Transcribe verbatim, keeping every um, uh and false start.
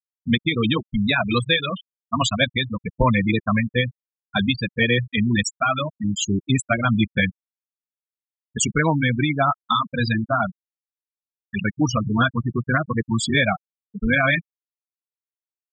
me quiero yo pillar los dedos. Vamos a ver qué es lo que pone directamente Albizu Pérez en un estado en su Instagram. Dice: el Supremo me obliga a presentar el recurso al Tribunal Constitucional porque considera por primera vez